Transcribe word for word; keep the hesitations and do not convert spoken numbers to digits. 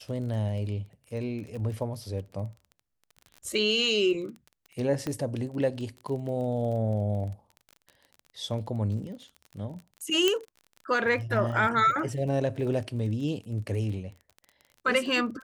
Suena a él. Él es muy famoso, ¿cierto? Sí. Él hace esta película que es como... Son como niños, ¿no? Sí, correcto. Ah, Ajá. esa es una de las películas que me vi, increíble. Por Ese, ejemplo,